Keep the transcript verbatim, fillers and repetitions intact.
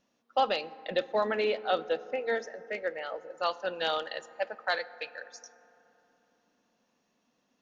Clubbing, a deformity of the fingers and fingernails, is also known as Hippocratic fingers.